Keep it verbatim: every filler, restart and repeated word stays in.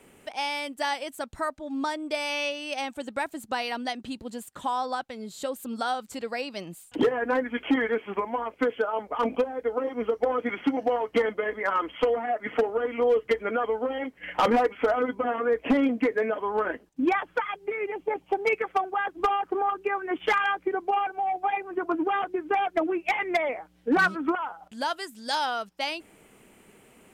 And uh, it's a Purple Monday. And for the Breakfast Bite, I'm letting people just call up and show some love to the Ravens. Yeah, ninety-two Q. This is Lamar Fisher. I'm I'm glad the Ravens are going to the Super Bowl again, baby. I'm so happy for Ray Lewis getting another ring. I'm happy for everybody on their team getting another ring. Yes, I do. This is Tamika from West Baltimore giving a shout-out to the Baltimore Ravens. It was well-deserved, and we in there. Love is love. Love is love. Thank you.